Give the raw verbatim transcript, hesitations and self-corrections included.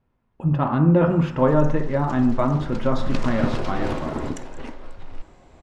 Unter anderem steuerte er einen Band zur Justifiers-Reihe bei.